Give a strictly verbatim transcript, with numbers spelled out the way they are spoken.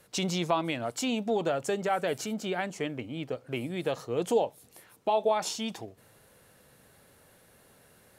经济方面啊，进一步的增加在经济安全领域的领域的合作，包括稀土。